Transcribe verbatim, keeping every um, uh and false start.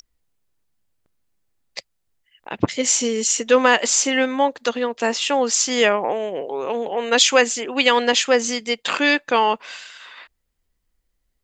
Après, c'est c'est dommage, c'est le manque d'orientation aussi. euh, On, on, on a choisi, oui, on a choisi des trucs.